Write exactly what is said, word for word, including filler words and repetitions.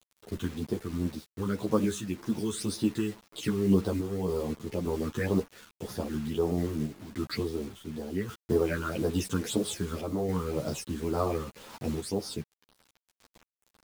comptabilité comme on dit. On accompagne aussi des plus grosses sociétés qui ont notamment euh, un comptable en interne pour faire le bilan ou, ou d'autres choses euh, derrière. Mais voilà, la, la distinction se fait vraiment euh, à ce niveau-là, euh, à mon sens.